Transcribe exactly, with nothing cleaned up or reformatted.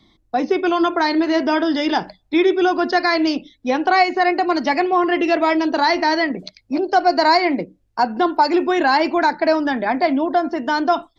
వైసీపీలో ఉన్నప్పుడు ఆయన మీద ఏ దాడులు చేయలే, టీడీపీలోకి వచ్చాక ఆయన్ని ఎంత రాయి వేశారంటే మన జగన్మోహన్ రెడ్డి గారు వాడినంత రాయి కాదండి, ఇంత పెద్ద రాయి అండి, అద్దం పగిలిపోయి రాయి కూడా అక్కడే ఉందండి. అంటే న్యూటన్ సిద్ధాంతం